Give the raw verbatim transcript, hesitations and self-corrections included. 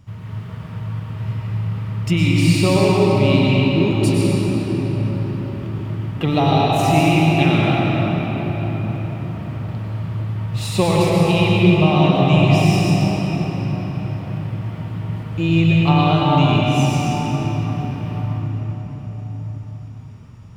Dissolvit glaciam sortimanis in annis